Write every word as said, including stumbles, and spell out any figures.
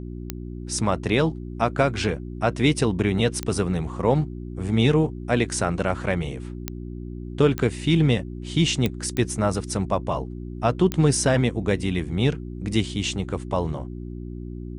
«Смотрел, а как же», — ответил брюнет с позывным «Хром», в миру Александр Ахрамеев. «Только в фильме хищник к спецназовцам попал, а тут мы сами угодили в мир, где хищников полно».